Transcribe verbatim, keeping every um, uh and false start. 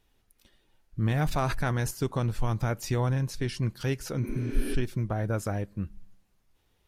Mehrfach kam es zu Konfrontationen zwischen Kriegs- und Schiffen beider Seiten.